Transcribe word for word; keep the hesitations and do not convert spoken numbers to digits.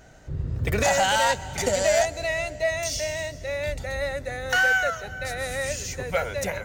Super Jam.